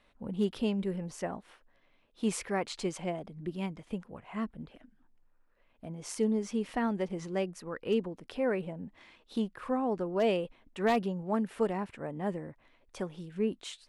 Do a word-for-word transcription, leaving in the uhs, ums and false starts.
When he came to himself, he scratched his head and began to think what happened him. And as soon as he found that his legs were able to carry him, he crawled away, dragging one foot after another, till he reached